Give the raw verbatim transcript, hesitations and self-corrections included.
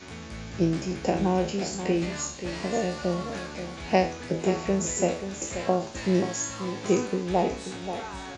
in the technology space, however, have a different set of needs they would like